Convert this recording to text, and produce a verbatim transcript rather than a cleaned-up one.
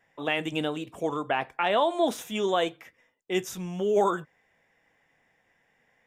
landing an elite quarterback. I almost feel like it's more